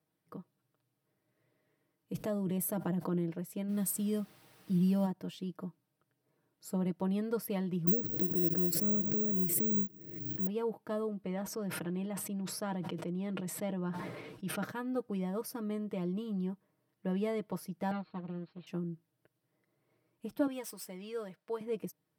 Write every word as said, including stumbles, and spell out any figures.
Esta dureza para con el recién nacido hirió a Toshiko. Sobreponiéndose al disgusto que le causaba toda la escena, había buscado un pedazo de franela sin usar que tenía en reserva y, fajando cuidadosamente al niño, lo había depositado sobre el sillón. Esto había sucedido después de que